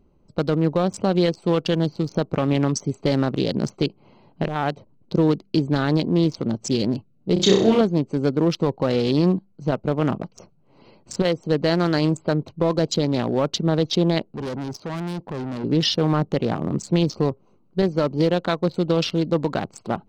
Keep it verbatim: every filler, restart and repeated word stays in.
Raspadom Jugoslavije suočene su sa promjenom sistema vrijednosti. Rad, trud i znanje nisu na cijeni, već je ulaznica za društvo koje je in zapravo novac. Sve je svedeno na instant bogaćenja u očima većine, vrijedni su oni koji imaju više u materijalnom smislu, bez obzira kako su došli do bogatstva.